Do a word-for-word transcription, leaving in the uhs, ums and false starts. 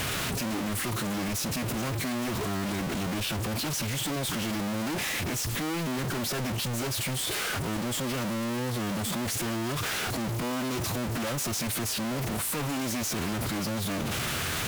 le flot que vous avez cité pour accueillir euh, les, les baies charpentières, c'est justement ce que j'allais demander. Est-ce qu'il y a comme ça des petites astuces euh, dans son jardin, euh, dans son extérieur, qu'on peut mettre en place assez facilement pour favoriser ça, la présence de,